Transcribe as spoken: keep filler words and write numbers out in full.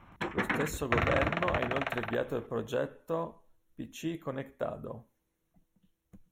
Lo stesso governo ha inoltre avviato il progetto P C Conectado.